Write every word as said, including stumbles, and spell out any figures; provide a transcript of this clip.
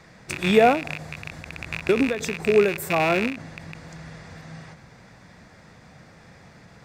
ihr irgendwelche Kohle zahlen,